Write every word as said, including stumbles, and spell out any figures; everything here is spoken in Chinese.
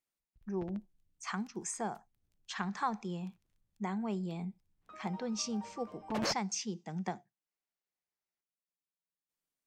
如藏乳色、长套蝶、阑尾炎、反钝性腹股沟疝气等等。